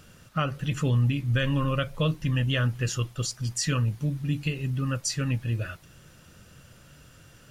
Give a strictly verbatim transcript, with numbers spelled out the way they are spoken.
Altri fondi vengono raccolti mediante sottoscrizioni pubbliche e donazioni private.